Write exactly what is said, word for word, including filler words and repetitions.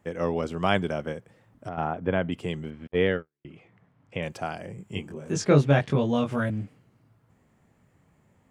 it or was reminded of it, uh, then I became very anti-England. This goes back to a lover in